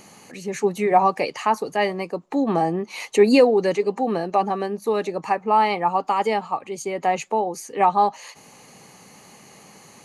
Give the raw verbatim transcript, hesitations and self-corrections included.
这些数据，然后给他所在的那个部门，就是业务的这个部门，帮他们做这个 pipeline， 然后搭建好这些 dashboards， 然后